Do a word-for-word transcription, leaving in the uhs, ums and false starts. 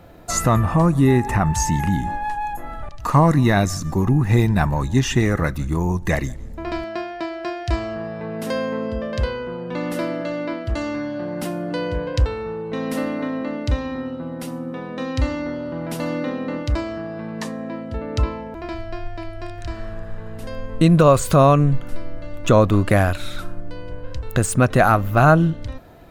داستان‌های تمثیلی، کاری از گروه نمایش رادیو دری. این داستان جادوگر، قسمت اول،